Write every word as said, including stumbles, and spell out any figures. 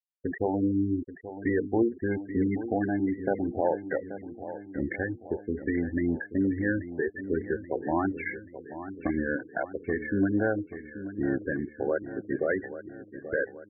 Controlling, controlling the Bluetooth, you need four ninety-seven call structure. Okay, this is the main thing here, basically just a launch from your application window, and then select the device that